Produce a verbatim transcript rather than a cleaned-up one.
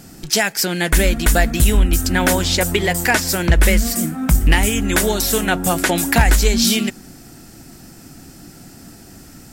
Jackson na Dready body unit na waosha bila kaso na basin. Na hii ni war so na perform ka jeshi.